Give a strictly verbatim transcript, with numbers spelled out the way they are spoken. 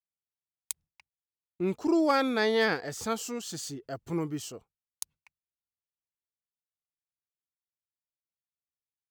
Nkuruwa nnan a ɛsa so sisi ɛpono bi so.